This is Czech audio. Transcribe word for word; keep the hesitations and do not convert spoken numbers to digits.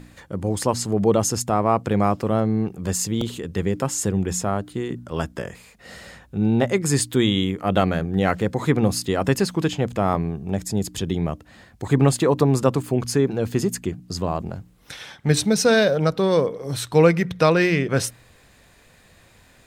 Bohuslav Svoboda se stává primátorem ve svých sedmdesáti devíti letech. Neexistují, Adame, nějaké pochybnosti. A teď se skutečně ptám, nechci nic předjímat. Pochybnosti o tom, zda tu funkci fyzicky zvládne. My jsme se na to s kolegy ptali ve